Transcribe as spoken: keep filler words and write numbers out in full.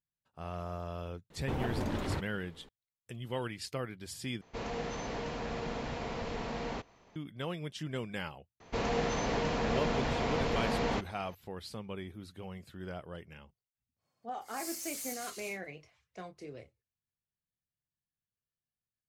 uh, ten years into this marriage, and you've already started to see, knowing what you know now, what, what advice would you have for somebody who's going through that right now? Well, I would say if you're not married, don't do it.